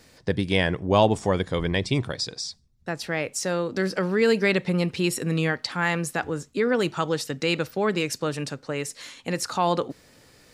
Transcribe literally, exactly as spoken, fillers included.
that began well before the COVID nineteen crisis. That's right. So there's a really great opinion piece in the New York Times that was eerily published the day before the explosion took place, and it's called